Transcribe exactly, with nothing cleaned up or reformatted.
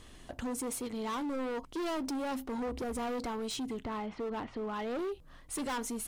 အထူးစစ်ဆင်နေတာလို့ K N D F ဗဟိုပြန်ကြားရေးတာဝန်ရှိသူတာရဲဆိုကဆိုပါတယ်စစ်ကောင်စီစ